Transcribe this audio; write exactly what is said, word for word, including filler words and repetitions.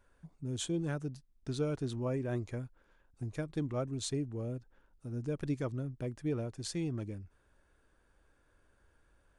No sooner had the deserters weighed anchor than Captain Blood received word that the Deputy Governor begged to be allowed to see him again.